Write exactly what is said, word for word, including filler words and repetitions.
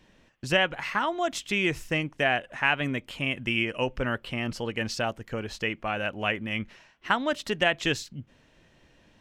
Zeb, how much do you think that having the can- the opener canceled against South Dakota State by that Lightning, how much did that just